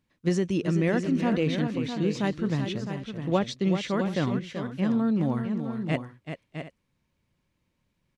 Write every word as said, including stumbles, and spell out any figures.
Visit the Visit American the Foundation for Suicide Prevention to watch the new short film and learn more at, at, at